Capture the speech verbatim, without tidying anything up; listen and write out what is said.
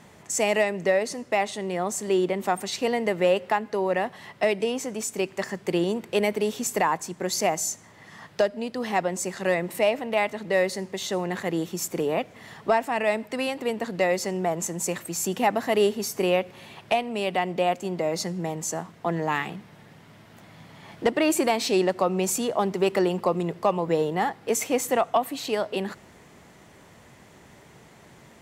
zijn ruim duizend personeelsleden van verschillende wijkkantoren uit deze districten getraind in het registratieproces. Tot nu toe hebben zich ruim vijfendertigduizend personen geregistreerd, waarvan ruim tweeëntwintigduizend mensen zich fysiek hebben geregistreerd en meer dan dertienduizend mensen online. De presidentiële commissie Ontwikkeling Kommerwijnen is gisteren officieel ingegaan.